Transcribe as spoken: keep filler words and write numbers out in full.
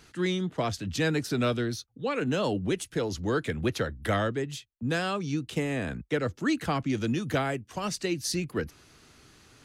Dream, Prostagenics, and others. Want to know which pills work and which are garbage? Now you can. Get a free copy of the new guide, Prostate Secret.